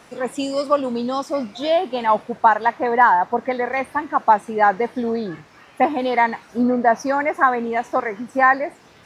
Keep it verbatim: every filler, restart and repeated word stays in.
residuos voluminosos lleguen a ocupar la quebrada porque le restan capacidad de fluir. Se generan inundaciones, avenidas torrenciales